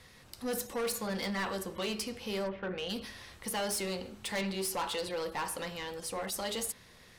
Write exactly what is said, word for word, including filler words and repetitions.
was porcelain, and that was way too pale for me because I was doing trying to do swatches really fast on my hand in the store. So I just